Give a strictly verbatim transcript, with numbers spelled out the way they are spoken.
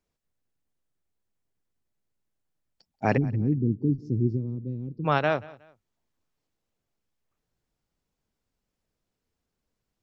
अरे भाई बिल्कुल सही जवाब है यार तुम्हारा।